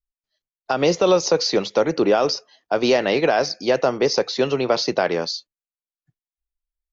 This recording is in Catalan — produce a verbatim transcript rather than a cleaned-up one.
A més de les seccions territorials, a Viena i Graz hi ha també seccions universitàries.